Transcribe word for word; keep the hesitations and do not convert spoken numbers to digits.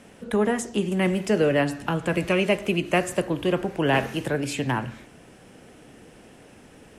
Promotores i dinamitzadores al territori d'activitats de cultura popular i tradicional.